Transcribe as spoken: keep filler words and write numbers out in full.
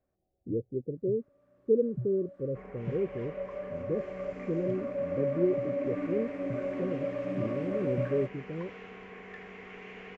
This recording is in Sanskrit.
यस्य कृते फिल्मफेयर पुरस्कारेषु बेस्ट फिल्म डेब्यू इत्यस्मिन् सा नामनिर्देशिता